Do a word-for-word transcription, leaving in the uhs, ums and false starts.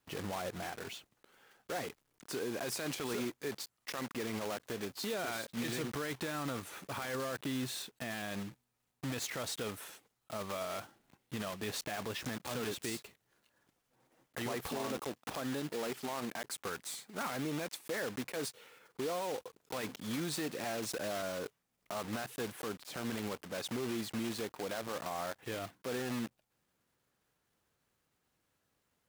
and why it matters. Right. So essentially, so, it's Trump getting elected. It's yeah, it's a breakdown of hierarchies and mistrust of of uh, you know, the establishment, pundits, so to speak. Are you lifelong, a political pundit? Lifelong experts. No, I mean that's fair because we all like use it as a a method for determining what the best movies, music, whatever are. Yeah. But in